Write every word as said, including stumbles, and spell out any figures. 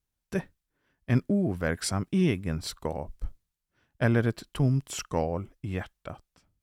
inte en overksam egenskap eller ett tomt skal i hjärtat.